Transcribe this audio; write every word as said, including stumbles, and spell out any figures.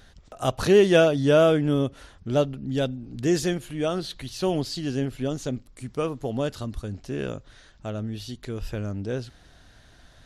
Après, il y a, y a une, là, il y a des influences qui sont aussi des influences qui peuvent pour moi être empruntées à la musique finlandaise.